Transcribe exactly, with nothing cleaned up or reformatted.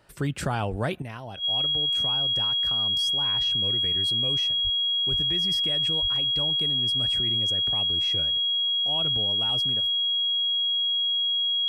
Free trial right now at audibletrial.com slash motivators in motion. With a busy schedule, I don't get in as much reading as I probably should. Audible allows me to